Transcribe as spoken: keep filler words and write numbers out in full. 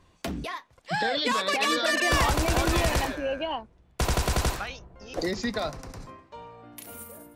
भाई एसी का